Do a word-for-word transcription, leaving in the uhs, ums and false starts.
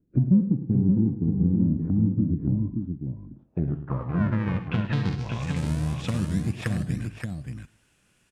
Shouting, shouting, shouting.